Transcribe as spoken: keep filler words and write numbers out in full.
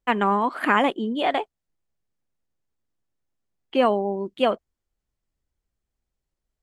là nó khá là ý nghĩa đấy. Kiểu kiểu